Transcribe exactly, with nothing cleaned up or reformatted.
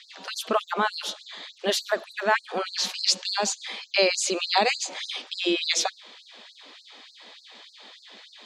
todos programados. Nos recuerdan unas fiestas eh, similares y eso.